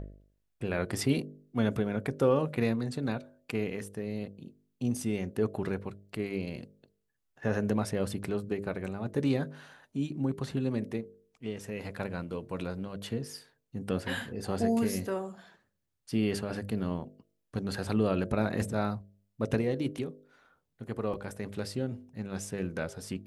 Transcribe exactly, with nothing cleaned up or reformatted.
Claro que sí. Bueno, primero que todo, quería mencionar que este i- incidente ocurre porque se hacen demasiados ciclos de carga en la batería y muy posiblemente eh, se deje cargando por las noches. Entonces, eso hace que, Justo. sí, eso hace que no, pues no sea saludable para esta batería de litio, lo que provoca esta inflación en las celdas. Así